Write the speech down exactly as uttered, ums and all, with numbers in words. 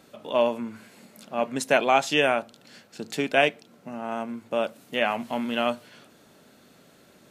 Um, I missed that last year. It's a toothache, um, but yeah, I'm, I'm you know.